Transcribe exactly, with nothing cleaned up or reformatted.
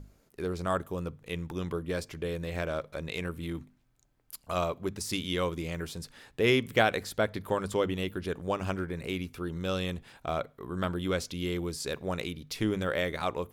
there was an article in the in Bloomberg yesterday, and they had a an interview uh, with the C E O of the Andersons. They've got expected corn and soybean acreage at one hundred eighty-three million. Uh, remember, U S D A was at one eighty-two in their ag outlook